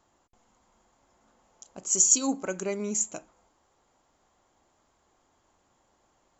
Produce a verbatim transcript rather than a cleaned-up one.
отсоси у программиста